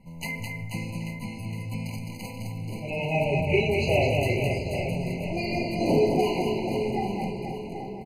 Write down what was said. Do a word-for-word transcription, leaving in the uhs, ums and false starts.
Can I have a pink